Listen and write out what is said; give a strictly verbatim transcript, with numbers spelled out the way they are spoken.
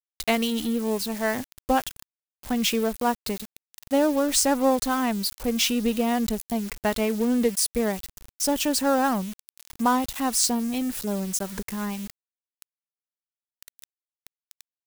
any evil to her, but, when she reflected, there were several times when she began to think that a wounded spirit, such as her own, might have some influence of the kind.